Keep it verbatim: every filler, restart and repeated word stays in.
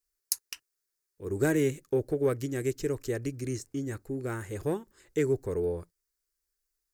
Ũrugarĩ ũkũgwa nginya gĩkĩro kĩa degrees inya kuga heho ĩgũkorwo